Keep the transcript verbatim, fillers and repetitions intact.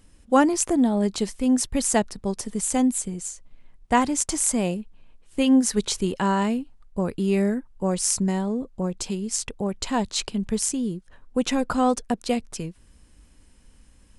One is the knowledge of things perceptible to the senses, that is to say, things which the eye, or ear, or smell, or taste, or touch can perceive, which are called objective.